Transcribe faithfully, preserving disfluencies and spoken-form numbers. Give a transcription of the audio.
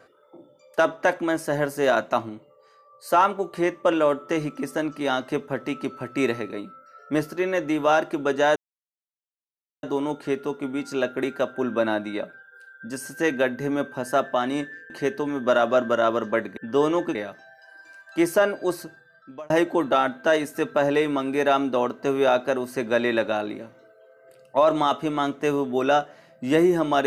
तब तक मैं शहर से आता हूँ। शाम को खेत पर लौटते ही किशन की आंखें फटी की फटी रह गईं। मिस्त्री ने दीवार के बजाय दोनों खेतों के बीच लकड़ी का पुल बना दिया, जिससे गड्ढे में फंसा पानी खेतों में बराबर बराबर बढ़ गया। दोनों के गया। किशन उस बढ़ई को डांटता, इससे पहले ही मंगेराम दौड़ते हुए आकर उसे गले लगा लिया और माफ़ी मांगते हुए बोला, यही हमारे